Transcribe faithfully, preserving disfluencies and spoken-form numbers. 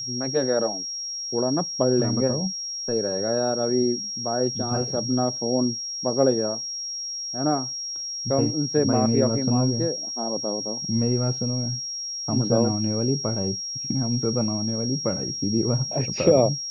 मैं क्या कह रहा हूँ, थोड़ा ना पढ़ हाँ लेंगे, बताओ। सही रहेगा यार। अभी बाय चांस भाई अपना फोन पकड़ गया, है ना, तो हम भाई उनसे भाई माफी मेरी बात वाफी मांग सुनोगे? के। हाँ बताओ बताओ। मेरी बात सुनोगे? हमसे ना बताओ। होने वाली पढ़ाई। हमसे तो ना होने वाली पढ़ाई, सीधी बात बता अच्छा, रहा हूँ।